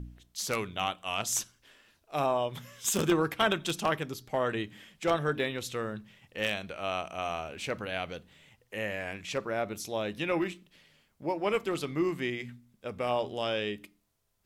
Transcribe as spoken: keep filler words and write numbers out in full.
so not us. Um, so they were kind of just talking at this party. John Hurt, Daniel Stern, and uh, uh, Shepard Abbott. And Shepard Abbott's like, you know, we. Sh- what what if there was a movie about like